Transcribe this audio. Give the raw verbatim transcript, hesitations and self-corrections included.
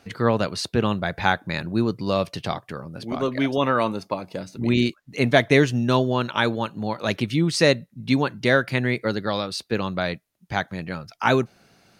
girl that was spit on by Pac-Man. We would love to talk to her on this podcast. We want her on this podcast. We, in fact, there's no one I want more. Like if you said, do you want Derrick Henry or the girl that was spit on by Pac-Man Jones? I would